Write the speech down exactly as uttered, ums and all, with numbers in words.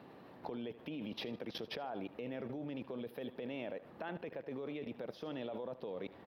collettivi, centri sociali, energumeni con le felpe nere, tante categorie di persone e lavoratori